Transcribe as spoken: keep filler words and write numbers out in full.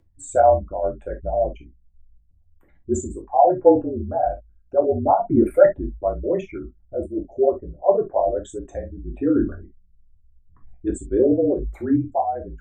SoundGuard technology. This is a polypropylene mat that will not be affected by moisture, as will cork and other products that tend to deteriorate. It's available in three, five, and